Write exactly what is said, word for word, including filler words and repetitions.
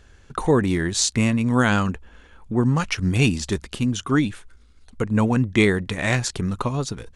The courtiers standing round were much amazed at the king's grief, but no one dared to ask him the cause of it.